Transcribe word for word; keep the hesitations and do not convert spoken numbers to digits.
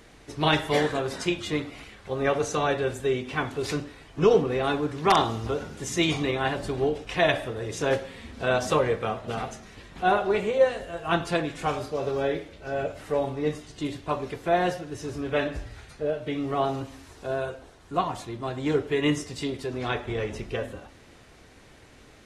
It's my fault. I was teaching on the other side of the campus, and normally I would run, but this evening I had to walk carefully, so uh, sorry about that. Uh, we're here, uh, I'm Tony Travers, by the way, uh, from the Institute of Public Affairs, but this is an event uh, being run uh, largely by the European Institute and the I P A together.